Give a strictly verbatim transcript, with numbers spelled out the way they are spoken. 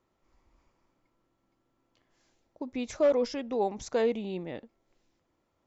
купить хороший дом в скайриме